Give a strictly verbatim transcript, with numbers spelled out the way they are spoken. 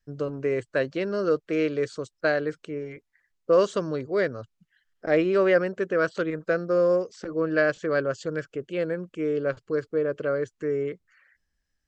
donde está lleno de hoteles, hostales, que todos son muy buenos. Ahí obviamente te vas orientando según las evaluaciones que tienen, que las puedes ver a través de,